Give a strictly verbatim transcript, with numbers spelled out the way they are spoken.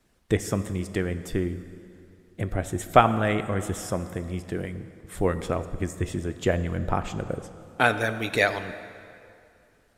this something he's doing to impress his family, or is this something he's doing for himself because this is a genuine passion of his? And then we get on